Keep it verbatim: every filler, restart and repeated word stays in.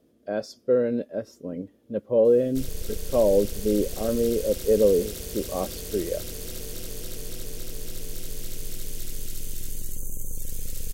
Aspern-Essling, Napoleon recalled the army of Italy to Austria.